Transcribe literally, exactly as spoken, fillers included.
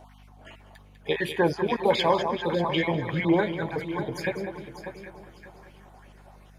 Er ist der Sohn der Schauspielerin Jane Greer und des Produzenten